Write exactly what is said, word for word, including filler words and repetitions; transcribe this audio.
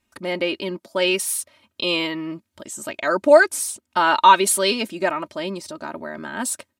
mandate in place in places like airports. Uh, obviously, if you get on a plane, you still got to wear a mask.